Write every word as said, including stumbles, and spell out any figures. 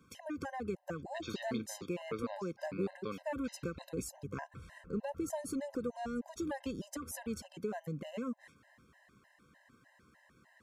편발하겠다고 부산 측에 통보했다고 하루 지갑했습니다. 음바페 선수는 그동안 꾸준하게 이적 소리 제기돼 왔는데요.